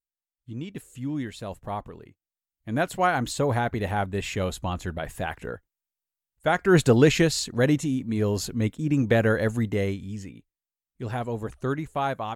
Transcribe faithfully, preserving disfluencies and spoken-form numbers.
You need to fuel yourself properly. And that's why I'm so happy to have this show sponsored by Factor. Factor's delicious, ready-to-eat meals make eating better every day easy. You'll have over thirty-five options